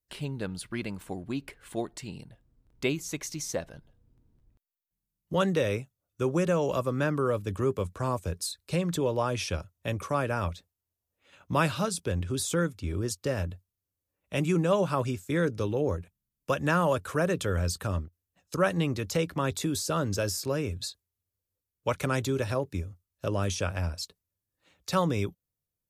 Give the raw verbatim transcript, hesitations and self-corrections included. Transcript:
Kingdoms reading for week fourteen, day sixty-seven. One day, the widow of a member of the group of prophets came to Elisha and cried out, "My husband who served you is dead, and you know how he feared the Lord. But now a creditor has come, threatening to take my two sons as slaves." "What can I do to help you?" Elisha asked. "Tell me,